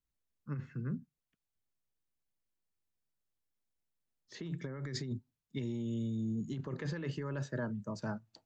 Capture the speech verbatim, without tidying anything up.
Ujú. Sí, claro que sí. ¿Y, y por qué se eligió la cerámica? O sea,